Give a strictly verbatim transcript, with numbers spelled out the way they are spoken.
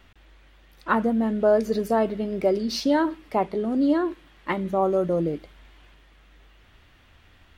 Other members resided in Galicia, Catalonia and Valladolid.